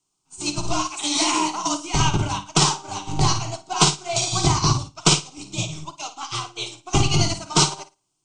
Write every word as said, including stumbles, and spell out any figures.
Sino ba kasi yan? Ako si Abra, Adabra. Handa ka na ba, pre? Wala akong pake kung hindi. Huwag kang maarte. Magaling ka na lang sa mga